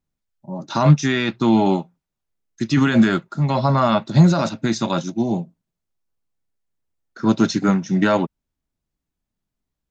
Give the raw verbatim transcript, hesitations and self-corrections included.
어, 다음 주에 또 뷰티 브랜드 큰 거 하나 또 행사가 잡혀 있어가지고 그것도 지금 준비하고